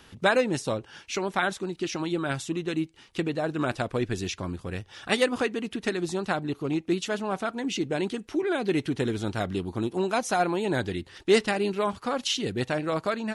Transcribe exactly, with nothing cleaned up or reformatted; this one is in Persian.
برای مثال شما فرض کنید که شما یه محصولی دارید که به درد مطب‌های پزشکان میخوره. اگر میخواید برید تو تلویزیون تبلیغ کنید به هیچ وجه موفق نمیشید، برای اینکه پول ندارید تو تلویزیون تبلیغ بکنید، اونقدر سرمایه ندارید. بهترین راهکار چیه؟ بهترین راهکار این